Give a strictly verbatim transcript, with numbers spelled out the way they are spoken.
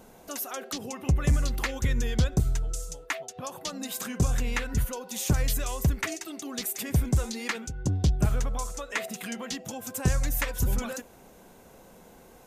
Das Alkoholproblemen und Droge nehmen, braucht man nicht drüber reden. Ich float die Scheiße aus dem Beat und du liegst kiffend daneben. Darüber braucht man echt nicht grübeln, die Prophezeiung ist selbsterfüllend.